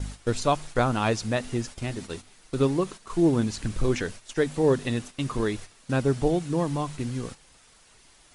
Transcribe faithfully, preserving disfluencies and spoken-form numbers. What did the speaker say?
Her soft brown eyes met his candidly, with a look cool in its composure, straightforward in its inquiry, neither bold nor mock demure.